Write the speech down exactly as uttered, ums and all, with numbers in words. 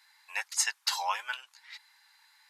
Netze träumen,